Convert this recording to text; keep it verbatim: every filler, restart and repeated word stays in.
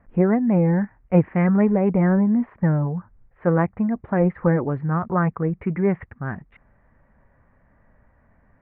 Here and there, a family lay down in the snow, selecting a place where it was not likely to drift much.